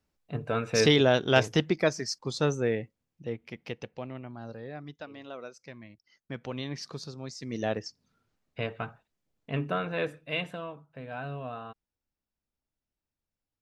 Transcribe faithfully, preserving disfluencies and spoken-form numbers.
Entonces, Sí, la- las eh, típicas excusas de, de que, que te pone una madre. ¿eh? A mí también la verdad es que me, me ponían excusas muy similares. efa. Entonces, eso pegado a